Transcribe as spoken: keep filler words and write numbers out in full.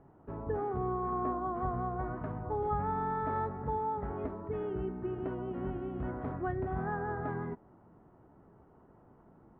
Wala